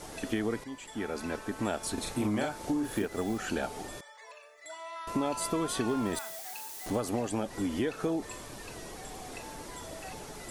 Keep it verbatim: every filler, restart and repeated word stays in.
и воротнички размер пятнадцать и мягкую фетровую шляпу. пятнадцатого сего месяца. Возможно, уехал